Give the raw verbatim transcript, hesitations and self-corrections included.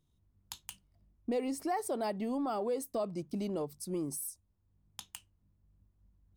Mary Slessor na the woman wey stop the killing of twins.